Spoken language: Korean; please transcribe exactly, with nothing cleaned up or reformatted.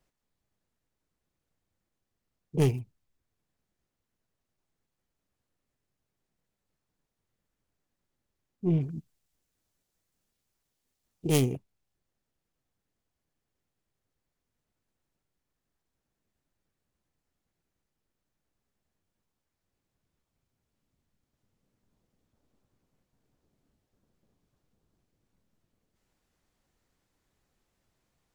네. 음, 네.